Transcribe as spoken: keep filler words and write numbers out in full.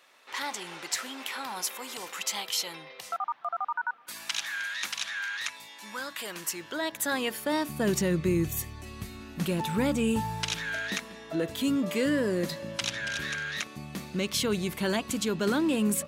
Padding between cars for your protection. Welcome to Black Tie Affair photo booths. Get ready. Looking good. Make sure you've collected your belongings